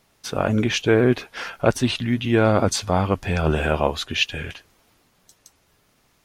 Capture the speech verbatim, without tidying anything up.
eingestellt, hat sich Lydia als wahre Perle herausgestellt.